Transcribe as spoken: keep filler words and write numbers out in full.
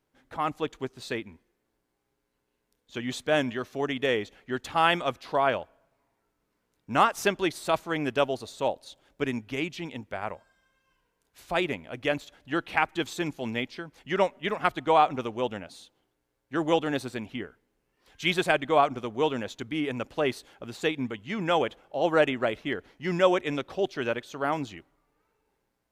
conflict with the Satan. So you spend your forty days, your time of trial, not simply suffering the devil's assaults, but engaging in battle, fighting against your captive sinful nature. You don't, you don't have to go out into the wilderness. Your wilderness is in here. Jesus had to go out into the wilderness to be in the place of the Satan, but you know it already right here. You know it in the culture that it surrounds you.